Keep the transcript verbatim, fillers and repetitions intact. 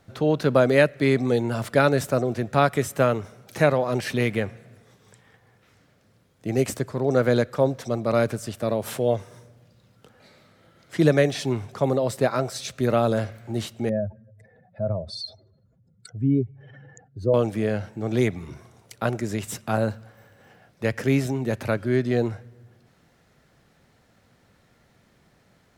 Tote beim Erdbeben in Afghanistan und in Pakistan, Terroranschläge. Die nächste Corona-Welle kommt, man bereitet sich darauf vor. Viele Menschen kommen aus der Angstspirale nicht mehr heraus. Wie sollen wir nun leben angesichts all der Krisen, der Tragödien?